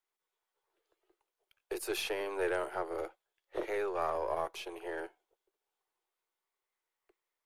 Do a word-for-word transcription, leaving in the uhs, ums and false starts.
It's a shame they don't have a Halal option here.